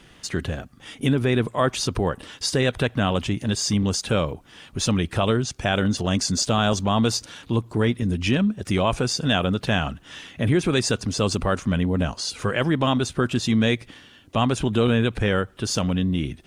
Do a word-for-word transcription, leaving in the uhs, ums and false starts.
tab. Innovative arch support, stay-up technology, and a seamless toe. With so many colors, patterns, lengths, and styles, Bombas look great in the gym, at the office, and out in the town. And here's where they set themselves apart from anyone else. For every Bombas purchase you make, Bombas will donate a pair to someone in need.